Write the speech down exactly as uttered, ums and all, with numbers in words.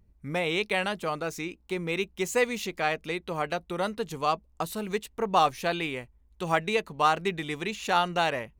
ਮੈਂ ਇਹ ਕਹਿਣਾ ਚਾਹੁੰਦਾ ਸੀ ਕਿ ਮੇਰੀ ਕਿਸੇ ਵੀ ਸ਼ਿਕਾਇਤ ਲਈ ਤੁਹਾਡਾ ਤੁਰੰਤ ਜਵਾਬ ਅਸਲ ਵਿੱਚ ਪ੍ਰਭਾਵਸ਼ਾਲੀ ਹੈ। ਤੁਹਾਡੀ ਅਖ਼ਬਾਰ ਦੀ ਡਿਲੀਵਰੀ ਸ਼ਾਨਦਾਰ ਹੈ।